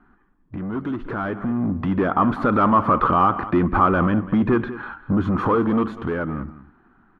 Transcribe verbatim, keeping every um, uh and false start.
Die Möglichkeiten, die der Amsterdamer Vertrag dem Parlament bietet, müssen voll genutzt werden.